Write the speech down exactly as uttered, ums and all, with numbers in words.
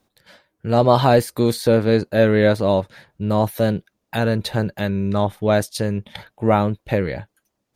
Lamar High School serves areas of northern Arlington and northwestern Grand Prairie.